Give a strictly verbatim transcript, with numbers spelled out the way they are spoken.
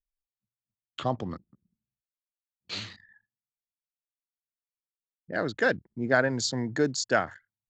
Compliment. Yeah, it was good. You got into some good stuff.